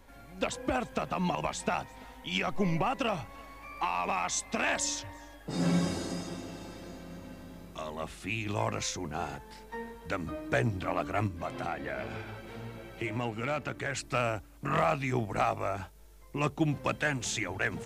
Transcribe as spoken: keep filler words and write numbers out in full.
Desperta't, en malvestat, i a combatre a les tres! A la fi l'hora ha sonat d'emprendre la gran batalla. I malgrat aquesta ràdio brava, la competència haurem